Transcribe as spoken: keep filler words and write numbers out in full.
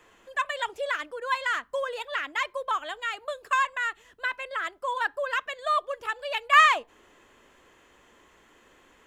มึงต้องไปลงที่หลานกูด้วยล่ะกูเลี้ยงหลานได้กูบอกแล้วไงมึงคลอดมามาเป็นหลานกูอ่ะกูรับเป็นลูกบุญธรรมก็ยังได้